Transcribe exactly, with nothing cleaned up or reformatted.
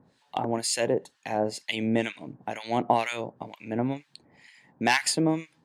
I want to set it as a minimum. I don't want auto, I want minimum. Maximum,